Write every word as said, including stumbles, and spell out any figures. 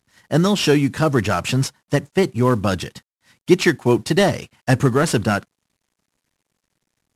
and they'll show you coverage options that fit your budget. Get your quote today at Progressive dot com.